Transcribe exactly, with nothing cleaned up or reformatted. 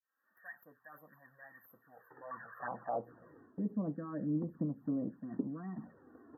Tractor doesn't have native support for mobile phone cards. This one I go and I'm just going to select that wrap.